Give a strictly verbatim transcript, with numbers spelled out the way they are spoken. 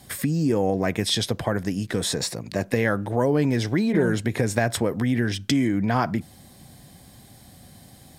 feel like it's just a part of the ecosystem, that they are growing as readers because that's what readers do, not be